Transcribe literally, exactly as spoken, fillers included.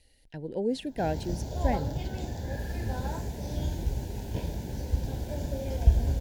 I will always regard you as a friend.